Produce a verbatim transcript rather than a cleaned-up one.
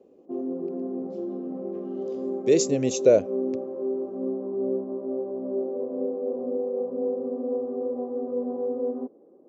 Песня «Мечта».